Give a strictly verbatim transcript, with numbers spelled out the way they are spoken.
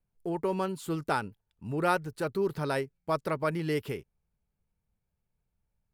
Ottoman सुल्तान मुराद चतुर्थलाई पत्र पनि लेखे।